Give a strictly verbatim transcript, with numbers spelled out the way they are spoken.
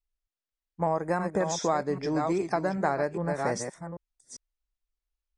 Morgan persuade Judy ad andare ad una festa.